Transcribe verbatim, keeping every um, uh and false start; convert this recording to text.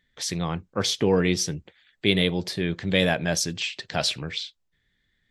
focusing on, our stories, and being able to convey that message to customers.